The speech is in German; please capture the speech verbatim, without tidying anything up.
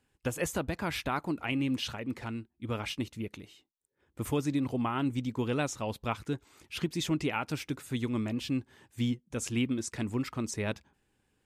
Dass Esther Becker stark und einnehmend schreiben kann, überrascht nicht wirklich. Bevor sie den Roman Wie die Gorillas rausbrachte, schrieb sie schon Theaterstücke für junge Menschen wie Das Leben ist kein Wunschkonzert